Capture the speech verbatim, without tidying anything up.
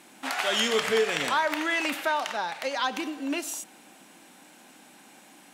So you were feeling it? I really felt that. I didn't miss